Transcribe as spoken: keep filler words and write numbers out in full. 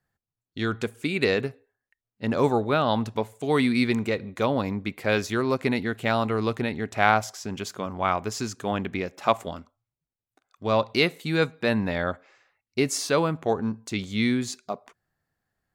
You're defeated and overwhelmed before you even get going because you're looking at your calendar, looking at your tasks, and just going, wow, this is going to be a tough one. Well, if you have been there, it's so important to use a